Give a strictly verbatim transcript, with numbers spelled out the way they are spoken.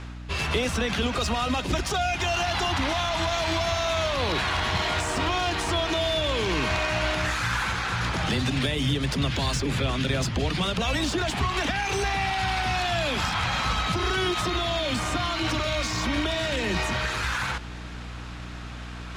Eerste keer Lucas Waalmark verzögert und wow, wow, wow! zwei zu null! Linden Wey hier mit einem Pass auf Andreas Borgmann. Ein Blaulinie gesprungen, herrlich! drei zu null, Sandro Schmidt!